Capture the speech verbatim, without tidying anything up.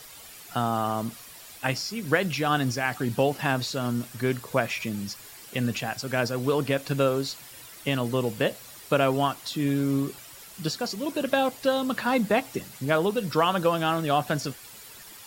Um, I see Red John and Zachary both have some good questions in the chat. So, guys, I will get to those in a little bit, but I want to discuss a little bit about uh, Mekhi Becton. We got a little bit of drama going on on the offensive